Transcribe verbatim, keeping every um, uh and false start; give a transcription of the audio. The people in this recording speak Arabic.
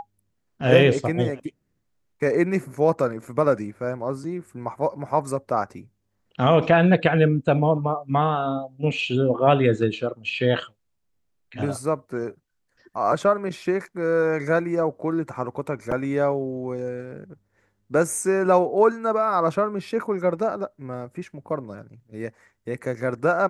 اي فاهم؟ صحيح. كأني كأني في وطني، في بلدي، فاهم قصدي، في المحف- المحافظة بتاعتي. اه كأنك يعني انت ما ما ما مش غالية زي شرم الشيخ. ك... بالظبط. آه، شرم الشيخ آه، غالية وكل تحركاتها غالية و بس لو قلنا بقى على شرم الشيخ والغردقة، لا ما فيش مقارنة يعني. هي هي كغردقة